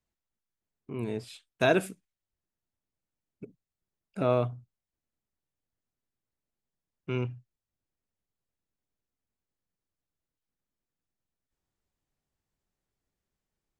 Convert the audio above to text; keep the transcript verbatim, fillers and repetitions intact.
ماشي، تعرف. اه. مم.